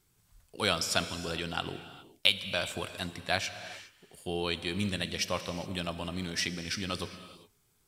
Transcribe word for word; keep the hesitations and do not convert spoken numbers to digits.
olyan szempontból egy önálló, egy belfort entitás, hogy minden egyes tartalma ugyanabban a minőségben és ugyanazok